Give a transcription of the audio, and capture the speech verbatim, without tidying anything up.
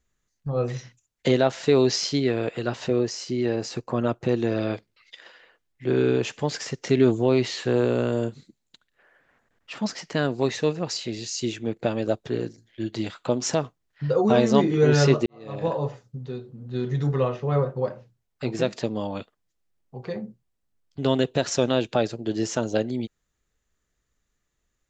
Ouais. Elle a fait aussi, euh, elle a fait aussi euh, ce qu'on appelle euh, le, je pense que c'était le voice, euh, je pense que c'était un voice-over si, si je me permets d'appeler, de le dire comme ça. Bah, oui, Par oui, oui, exemple, euh, pousser la, des, la euh, voix off de, de- du doublage. Ouais, ouais, ouais. Ok, exactement, ouais. ok. Dans des personnages, par exemple, de dessins animés.